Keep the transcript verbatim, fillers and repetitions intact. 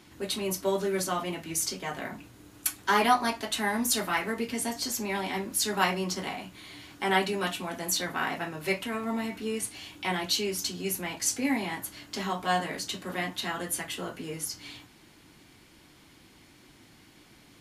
which means boldly resolving abuse together. I don't like the term survivor because that's just merely I'm surviving today. And I do much more than survive. I'm a victor over my abuse, and I choose to use my experience to help others to prevent childhood sexual abuse